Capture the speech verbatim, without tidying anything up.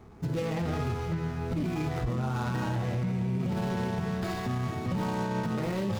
Then he cried, and